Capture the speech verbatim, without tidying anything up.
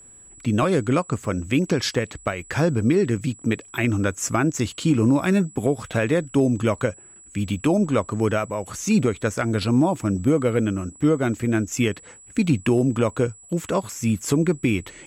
Die neue Glocke von Winkelstedt bei Kalbemilde wiegt mit hundertzwanzig Kilo nur einen Bruchteil der Domglocke. Wie die Domglocke wurde aber auch sie durch das Engagement von Bürgerinnen und Bürgern finanziert. Wie die Domglocke ruft auch sie zum Gebet.